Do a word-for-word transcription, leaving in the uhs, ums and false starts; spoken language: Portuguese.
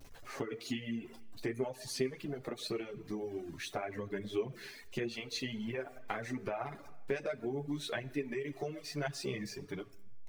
foi que teve uma oficina que minha professora do estágio organizou, que a gente ia ajudar pedagogos a entenderem como ensinar ciência, entendeu?